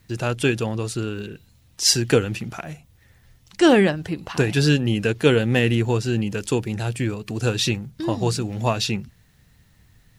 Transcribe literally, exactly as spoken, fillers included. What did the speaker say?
其实它最终都是吃个人品牌。个人品牌，对，就是你的个人魅力，或是你的作品它具有独特性、嗯、或是文化性。